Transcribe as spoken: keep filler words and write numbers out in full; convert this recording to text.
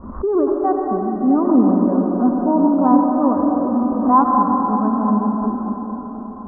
Few exceptions, the only windows are folding glass doors leading to balconies overhanging the sea.